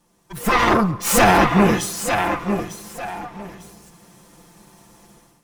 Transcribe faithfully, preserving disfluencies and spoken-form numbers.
From sadness, sadness, sadness.